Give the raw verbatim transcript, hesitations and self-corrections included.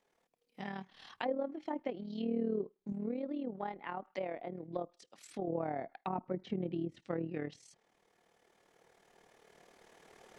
Yeah. I love the fact that you really went out there and looked for opportunities for yourself